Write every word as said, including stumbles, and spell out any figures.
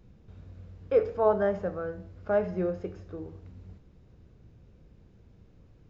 eight four nine seven five zero six two